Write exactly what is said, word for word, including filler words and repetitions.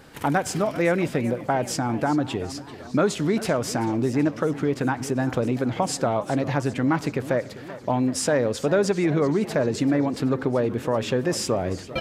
And that's not the only thing that bad sound damages. Most retail sound is inappropriate and accidental and even hostile, and it has a dramatic effect on sales. For those of you who are retailers, you may want to look away before I show this slide.